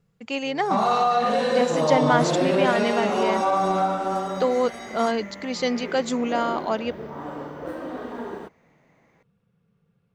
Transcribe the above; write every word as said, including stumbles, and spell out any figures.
के लिए ना, जैसे जन्माष्टमी भी आने वाली है, तो अ, कृष्ण जी का झूला और ये